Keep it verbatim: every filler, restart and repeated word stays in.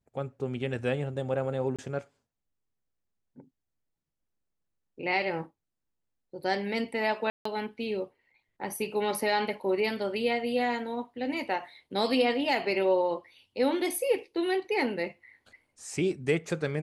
¿Cuántos millones de años nos demoramos en evolucionar? Claro, totalmente de acuerdo contigo. Así como se van descubriendo día a día nuevos planetas. No día a día, pero es un decir, tú me entiendes. Sí, de hecho también